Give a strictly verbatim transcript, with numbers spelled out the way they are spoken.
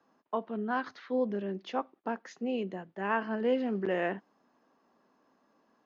Op 'e nacht foel der in tjok pak snie dat dagen lizzen bleau.